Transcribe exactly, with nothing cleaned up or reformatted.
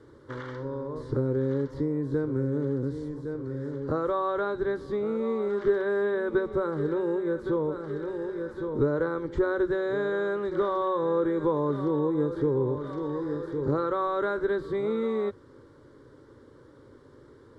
سر تیزم حرارت رسیده به پهلوی تو، ورم کرده انگاری بازوی تو. حرارت رسید